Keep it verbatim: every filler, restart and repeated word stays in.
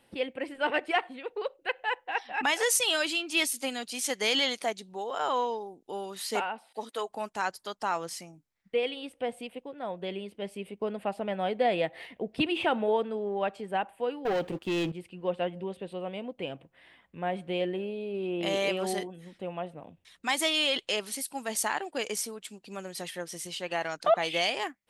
que ele precisava de ajuda. Mas assim, hoje em dia, você tem notícia dele? Ele tá de boa ou, ou você Faço. cortou o contato total, assim? Dele em específico, não. Dele em específico, eu não faço a menor ideia. O que me chamou no WhatsApp foi o outro, que disse que gostava de duas pessoas ao mesmo tempo. Mas dele, É, você. eu não tenho mais, não. Mas aí, ele- é, vocês conversaram com esse último que mandou mensagem pra vocês? Vocês chegaram a trocar ideia?